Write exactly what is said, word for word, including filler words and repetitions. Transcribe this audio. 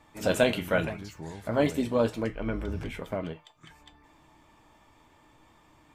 So thank you, friend. I raised these words to make a member of the Bishop family.